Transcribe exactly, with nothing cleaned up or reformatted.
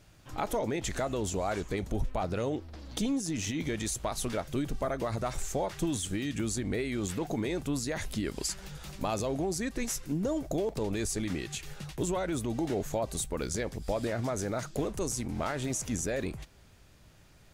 Atualmente, cada usuário tem por padrão quinze gigas de espaço gratuito para guardar fotos, vídeos, e-mails, documentos e arquivos. Mas alguns itens não contam nesse limite. Usuários do Google Fotos, por exemplo, podem armazenar quantas imagens quiserem